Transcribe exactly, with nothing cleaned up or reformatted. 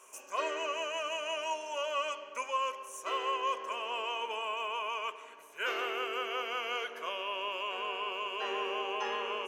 двадцатого века.